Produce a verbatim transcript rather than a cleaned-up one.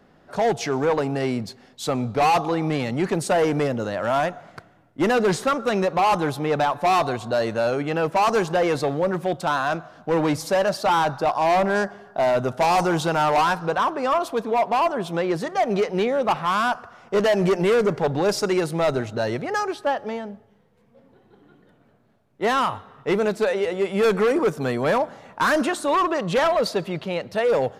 Culture really needs some godly men. You can say amen to that, right? You know, there's something that bothers me about Father's Day, though. You know, Father's Day is a wonderful time where we set aside to honor uh, the fathers in our life. But I'll be honest with you, what bothers me is it doesn't get near the hype. It doesn't get near the publicity as Mother's Day. Have you noticed that, men? Yeah, even it's a, you, you agree with me. Well, I'm just a little bit jealous if you can't tell.